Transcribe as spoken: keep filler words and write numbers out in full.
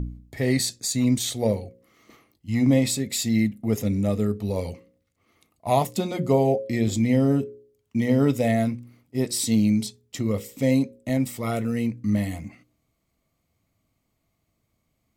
pace seems slow, you may succeed with another blow. Often the goal is nearer, nearer than it seems to a faint and flattering man.